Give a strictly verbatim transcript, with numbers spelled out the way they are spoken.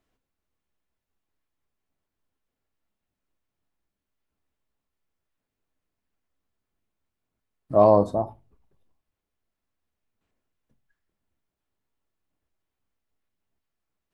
اه صح.